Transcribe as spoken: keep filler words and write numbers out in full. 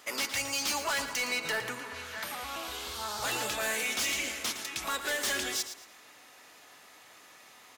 Anything you want in it I do. Why my G, my presence.